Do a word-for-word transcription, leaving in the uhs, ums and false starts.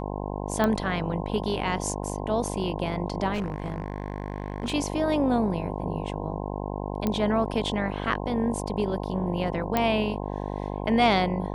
Sometime when Piggy asks Dulcie again to dine with him, and she's feeling lonelier than usual, and General Kitchener happens to be looking the other way, and then